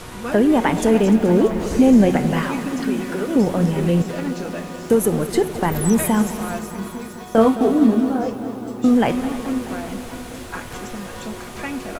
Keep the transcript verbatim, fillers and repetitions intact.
Tới nhà bạn chơi đến tối nên người bạn bảo cứ ngủ ở nhà mình. Tôi dùng một chút và nói như sau: tớ cũng muốn vậy. Lại